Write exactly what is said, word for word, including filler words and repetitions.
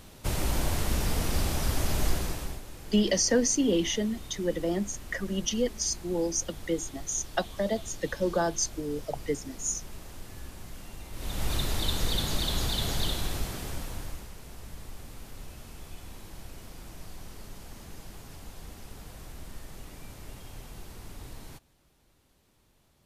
The Association to Advance Collegiate Schools of Business accredits the Kogod School of Business.